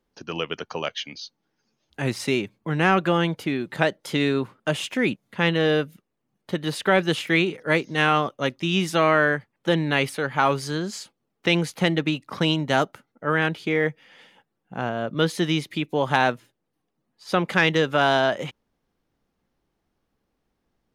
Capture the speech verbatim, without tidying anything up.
to deliver the collections. I see. We're now going to cut to a street, kind of to describe the street right now. Like, these are the nicer houses. Things tend to be cleaned up around here. Uh, most of these people have some kind of uh,